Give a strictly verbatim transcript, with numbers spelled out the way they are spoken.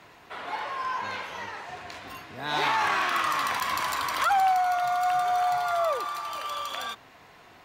Yan.